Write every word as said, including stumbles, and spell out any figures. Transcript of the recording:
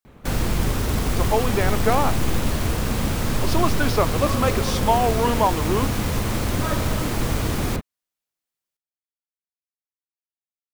It's a holy man of God. Well, so let's do something. Let's make a small room on the roof.